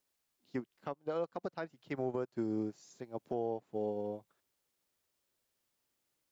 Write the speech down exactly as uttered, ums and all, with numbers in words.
he would come. There were a couple of times he came over to Singapore for